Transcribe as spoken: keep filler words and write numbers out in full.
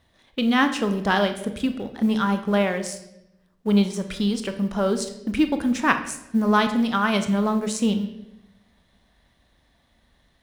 It naturally dilates the pupil and the eye glares. When it is appeased or composed, the pupil contracts and the light in the eye is no longer seen.